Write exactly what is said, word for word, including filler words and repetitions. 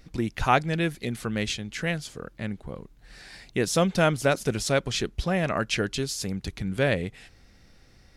cognitive information transfer, end quote. Yet sometimes that's the discipleship plan our churches seem to convey.